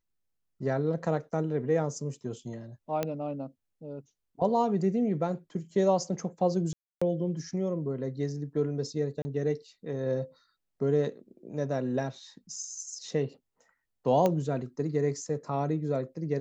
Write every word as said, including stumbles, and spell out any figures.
yerli karakterlere bile yansımış diyorsun yani. Aynen aynen. Evet. Vallahi abi dediğim gibi ben Türkiye'de aslında çok fazla güzel olduğunu düşünüyorum böyle. Gezilip görülmesi gereken gerek e, böyle ne derler şey doğal güzellikleri gerekse tarihi güzellikleri